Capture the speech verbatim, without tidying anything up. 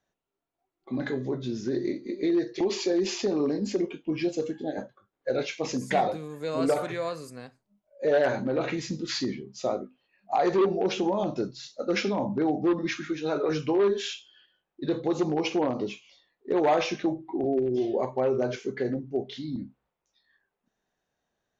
Como é que eu vou dizer? Ele trouxe a excelência do que podia ser feito na época. Era tipo assim, Sim, cara... do Velozes e Furiosos, né? É, melhor que isso impossível, sabe? Aí veio o Most Wanted. Acho não, veio, veio o Bicho os dois e depois o Most Wanted. Eu acho que o, o, a qualidade foi caindo um pouquinho